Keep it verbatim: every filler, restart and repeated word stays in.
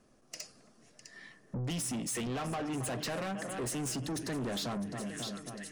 Bizi zein lan baldintza txarrak ezin zituzten jasan.